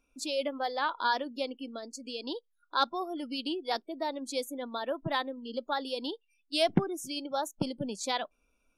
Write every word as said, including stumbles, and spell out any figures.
చేయడం వల్ల ఆరోగ్యానికి మంచిది అని, అపోహలు వీడి రక్తదానం చేసిన మరో ప్రాణం నిలపాలి అని ఏపూరి శ్రీనివాస్ పిలుపునిచ్చారు.